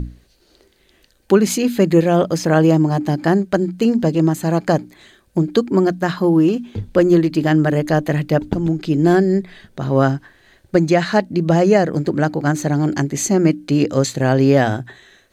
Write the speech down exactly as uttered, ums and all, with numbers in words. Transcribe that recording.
Polisi Federal Australia mengatakan penting bagi masyarakat untuk mengetahui penyelidikan mereka terhadap kemungkinan bahwa penjahat dibayar untuk melakukan serangan antisemit di Australia.